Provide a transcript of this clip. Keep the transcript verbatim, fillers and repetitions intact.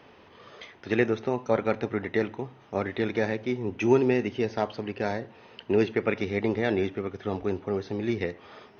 तो चलिए दोस्तों कवर करते हैं पूरी डिटेल को। और डिटेल क्या है कि जून में देखिए साफ साफ लिखा है, न्यूज़पेपर की हेडिंग है और न्यूज़पेपर के थ्रू हमको इन्फॉर्मेशन मिली है